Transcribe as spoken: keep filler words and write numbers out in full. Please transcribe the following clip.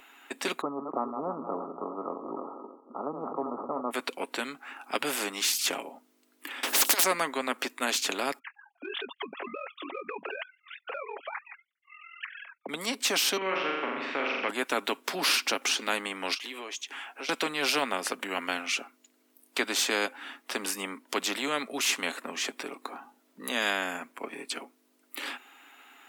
I tylko nie pamiętał, co zrobił, ale nie pomyślał nawet o tym, aby wynieść ciało. Skazano go na piętnaście lat. Wyszedł pod dwunastu za dobre sprawowanie. Mnie cieszyło, że komisarz Bagieta dopuszcza przynajmniej możliwość, że to nie żona zabiła męża. Kiedy się tym z nim podzieliłem, uśmiechnął się tylko. Nie, powiedział.